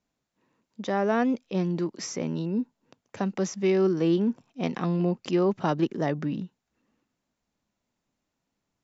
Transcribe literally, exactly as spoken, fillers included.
Jalan Endut Senin Compassvale Link and Ang Mo Kio Public Library